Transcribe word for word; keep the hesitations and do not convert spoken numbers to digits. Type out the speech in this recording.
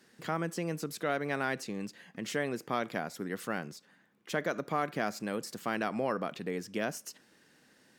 commenting and subscribing on iTunes, and sharing this podcast with your friends. Check out the podcast notes to find out more about today's guests.